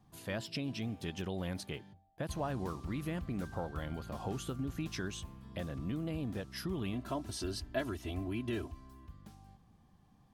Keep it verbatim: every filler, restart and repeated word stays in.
fast-changing digital landscape. That's why we're revamping the program with a host of new features and a new name that truly encompasses everything we do.